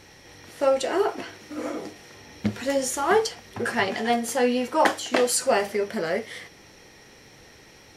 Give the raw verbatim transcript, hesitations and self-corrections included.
Fold it up, put it aside. Okay, and then so you've got your square for your pillow.